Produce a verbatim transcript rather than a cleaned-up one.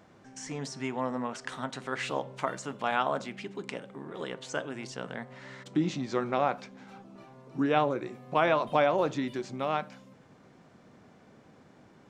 Seems to be one of the most controversial parts of biology. People get really upset with each other. Species are not reality. Bio- biology does not